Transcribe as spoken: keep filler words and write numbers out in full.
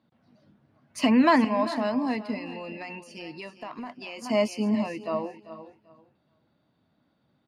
請問我想去屯門泳池要搭乜嘢車先去到